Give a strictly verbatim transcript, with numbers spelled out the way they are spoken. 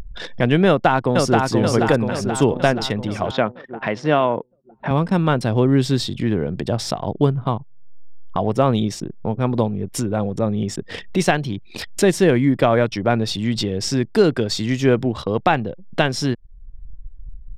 感觉没有大公司的资源会更难做，但前提好像还是要台湾看漫才或日式喜剧的人比较少。问号。好，我知道你意思，我看不懂你的字，但我知道你意思。第三题，这次有预告要举办的喜剧节是各个喜剧俱乐部合办的，但是